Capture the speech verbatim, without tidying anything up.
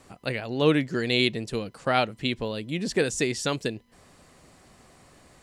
like a loaded grenade into a crowd of people. Like, you just got to say something